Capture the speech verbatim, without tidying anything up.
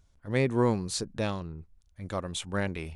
I made Rome sit down and got him some brandy.